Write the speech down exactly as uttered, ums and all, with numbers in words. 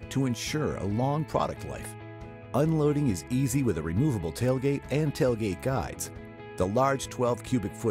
to ensure a long product life. Unloading is easy with a removable tailgate and tailgate guides. The large twelve cubic foot